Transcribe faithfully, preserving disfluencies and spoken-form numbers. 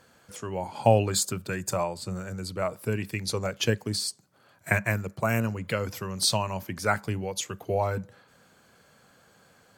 through a whole list of details, and, and there's about thirty things on that checklist and, and the plan, and we go through and sign off exactly what's required.